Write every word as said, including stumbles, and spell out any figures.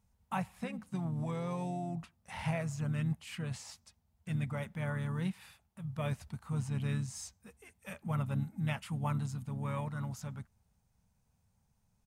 I think the world has an interest in the Great Barrier Reef, both because it is one of the natural wonders of the world and also because